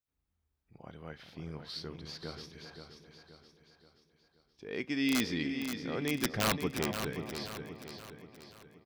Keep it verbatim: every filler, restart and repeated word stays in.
Why do I feel so disgusted? Take it easy. No need to complicate things.